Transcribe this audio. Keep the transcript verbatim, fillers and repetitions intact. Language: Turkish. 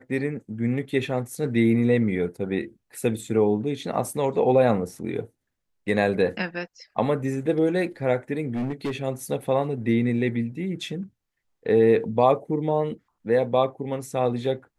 karakterin günlük yaşantısına değinilemiyor. Tabii kısa bir süre olduğu için aslında orada olay anlatılıyor genelde. Evet. Ama dizide böyle karakterin günlük yaşantısına falan da değinilebildiği için e, bağ kurman veya bağ kurmanı sağlayacak